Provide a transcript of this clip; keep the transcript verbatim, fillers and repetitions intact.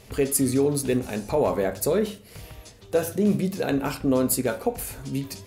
Präzision denn ein Powerwerkzeug. Das Ding bietet einen achtundneunziger Kopf, wiegt